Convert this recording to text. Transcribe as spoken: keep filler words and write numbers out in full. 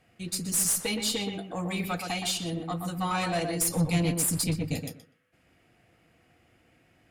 due to the suspension or revocation of the violator's organic certificate.